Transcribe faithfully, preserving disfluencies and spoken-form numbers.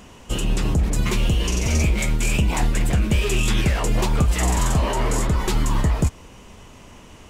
Anything happened to me, you don't walk up down.